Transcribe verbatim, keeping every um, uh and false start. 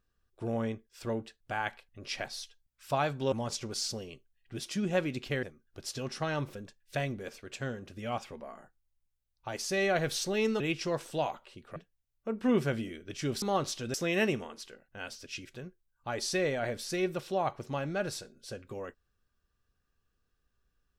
groin, throat, back, and chest. Five blows the monster was slain. It was too heavy to carry him, but still triumphant, Fangbith returned to the Othrobar. "I say I have slain them that ate your flock," he cried. "What proof have you that you have slain a monster that slain any monster?" asked the chieftain. "I say I have saved the flock with my medicine," said Gorick.